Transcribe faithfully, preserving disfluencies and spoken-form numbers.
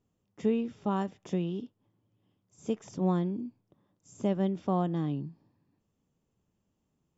three five three six one seven four nine